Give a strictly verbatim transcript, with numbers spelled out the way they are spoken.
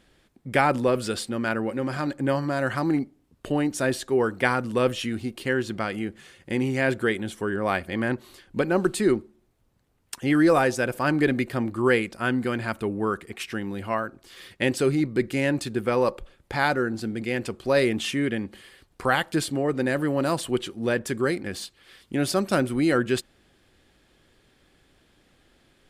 God loves us no matter what. No matter how, no matter how many points I score, God loves you. He cares about you, and he has greatness for your life. Amen. But number two, he realized that if I'm going to become great, I'm going to have to work extremely hard. And so he began to develop patterns and began to play and shoot and practice more than everyone else, which led to greatness. You know, sometimes we are just